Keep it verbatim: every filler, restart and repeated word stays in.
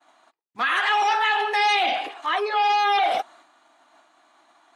मारा ओरडा गुंडे अय्यो